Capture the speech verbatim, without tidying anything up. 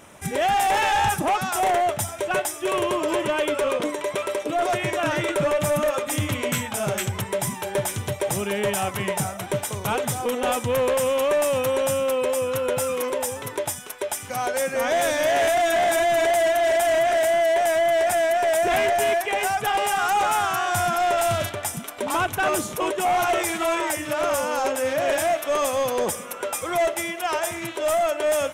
আমি গান শোনাবো কারে রে সেইদিকে মাতাল সুজয় রইলা রে গো রোগী নাই